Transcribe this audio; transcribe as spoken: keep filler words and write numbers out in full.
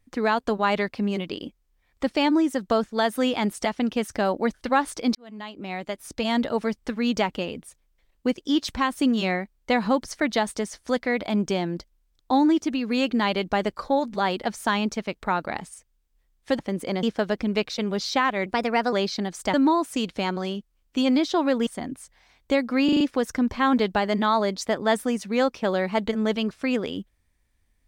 throughout the wider community. The families of both Leslie and Stephen Kisco were thrust into a nightmare that spanned over three decades. With each passing year, their hopes for justice flickered and dimmed, only to be reignited by the cold light of scientific progress. For Stephen's innocence of a conviction was shattered by the revelation of Stephen. The Molseed family, the initial release, their grief was compounded by the knowledge that Leslie's real killer had been living freely,